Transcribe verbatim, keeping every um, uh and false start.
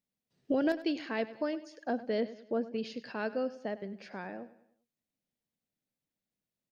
One of the high points of this was the Chicago Seven trial.